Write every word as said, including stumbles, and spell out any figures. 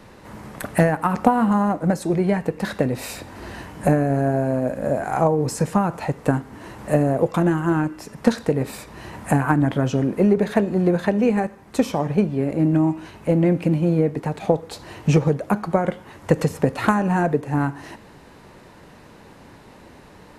أعطاها مسؤوليات بتختلف أو صفات حتى وقناعات بتختلف عن الرجل، اللي بخلي اللي بخليها تشعر هي انه انه يمكن هي بدها تحط جهد اكبر تثبت حالها، بدها